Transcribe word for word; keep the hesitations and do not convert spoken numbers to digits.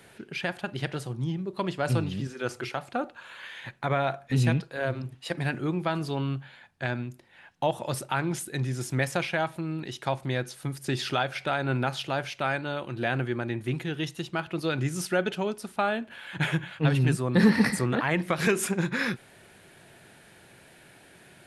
geschärft hat. Ich habe das auch nie hinbekommen. Ich weiß auch mhm. nicht, wie sie das geschafft hat. Aber mhm. ich hatte, ähm, ich habe mir dann irgendwann so ein, ähm, auch aus Angst in dieses Messerschärfen, ich kaufe mir jetzt fünfzig Schleifsteine, Nassschleifsteine und lerne, wie man den Winkel richtig macht und so, in dieses Rabbit Hole zu fallen, mhm. habe ich mir so ein, so ein einfaches